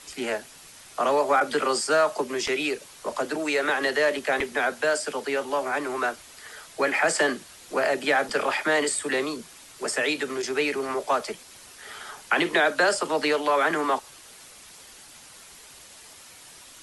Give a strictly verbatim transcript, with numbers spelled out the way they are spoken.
بها. رواه عبد الرزاق بن جرير، وقد روي معنى ذلك عن ابن عباس رضي الله عنهما والحسن وأبي عبد الرحمن السلمي وسعيد بن جبير المقاتل. عن ابن عباس رضي الله عنهما